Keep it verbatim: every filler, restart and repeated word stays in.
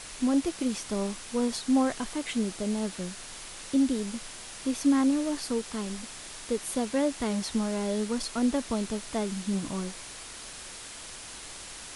Monte Cristo was more affectionate than ever. Indeed, his manner was so kind that several times Morel was on the point of telling him off.